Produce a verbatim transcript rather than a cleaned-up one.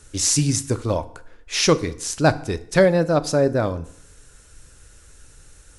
He seized the clock, shook it, slapped it, turned it upside down.